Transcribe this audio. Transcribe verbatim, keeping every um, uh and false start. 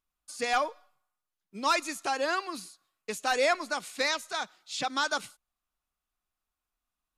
céu, nós estaremos, estaremos na festa chamada